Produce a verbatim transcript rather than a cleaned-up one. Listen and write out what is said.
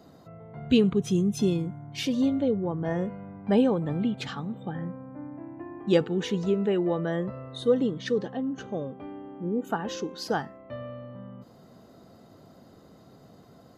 并不仅仅是因为我们没有能力偿还，也不是因为我们所领受的恩宠无法数算。